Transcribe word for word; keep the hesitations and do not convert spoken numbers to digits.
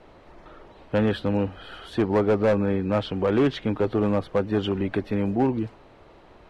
Конечно, мы все благодарны нашим болельщикам, которые нас поддерживали в Екатеринбурге.